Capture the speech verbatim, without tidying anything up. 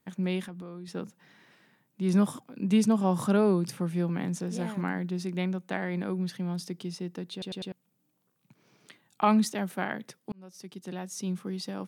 echt mega boos. Dat, die, is nog, die is nogal groot voor veel mensen, yeah. zeg maar. Dus ik denk dat daarin ook misschien wel een stukje zit dat je, je angst ervaart om dat stukje te laten zien voor jezelf.